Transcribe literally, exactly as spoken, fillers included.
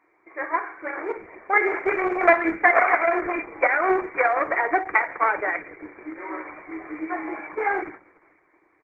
Perhaps please, or just giving him a reception on his down skills as a pet project.